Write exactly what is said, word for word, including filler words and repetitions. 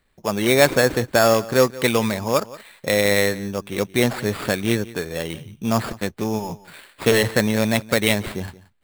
Cuando llegas a ese estado, creo que lo mejor, eh, lo que yo pienso es salirte de ahí. No sé tú si hayas tenido una experiencia.